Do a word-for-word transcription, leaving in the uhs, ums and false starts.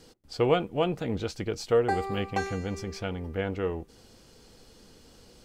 So one, one thing just to get started with making convincing sounding banjo